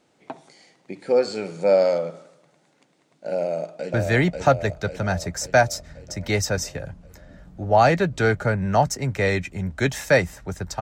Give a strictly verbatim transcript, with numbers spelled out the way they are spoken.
Because of uh, uh, a very public diplomatic spat to get us here. Why did Durko not engage in good faith with the